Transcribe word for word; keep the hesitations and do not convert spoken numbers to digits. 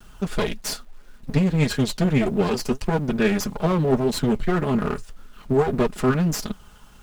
The Fates. Deities whose duty it was to thread the days of all mortals who appeared on earth, were it but for an instant.